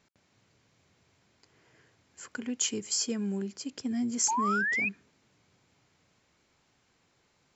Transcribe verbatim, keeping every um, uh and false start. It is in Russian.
включи все мультики на диснейке